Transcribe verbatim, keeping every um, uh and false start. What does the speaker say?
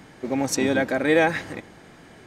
cómo se dio la carrera.